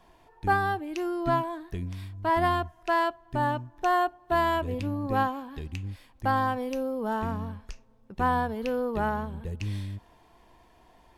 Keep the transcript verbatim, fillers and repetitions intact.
Babirua, para pa pa pa babirua, babirua, babirua.